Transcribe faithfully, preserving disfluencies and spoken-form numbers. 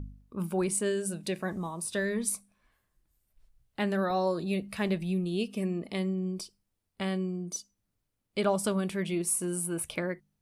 voices of different monsters, and they're all u- kind of unique, and and and it also introduces this character